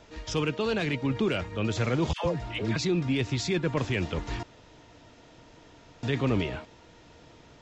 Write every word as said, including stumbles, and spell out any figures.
sobre todo en agricultura, donde se redujo en casi un diecisiete por ciento de economía.